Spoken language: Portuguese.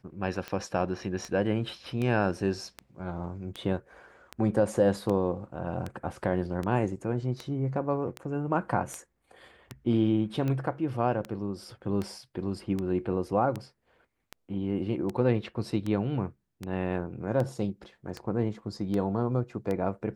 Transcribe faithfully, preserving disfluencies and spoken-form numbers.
mais afastado assim da cidade, a gente tinha, às vezes, ah, não tinha muito acesso a- às carnes normais, então a gente acabava fazendo uma caça. E tinha muito capivara pelos, pelos, pelos rios aí, pelos lagos. E a gen- quando a gente conseguia uma, né, não era sempre, mas quando a gente conseguia uma, o meu tio pegava,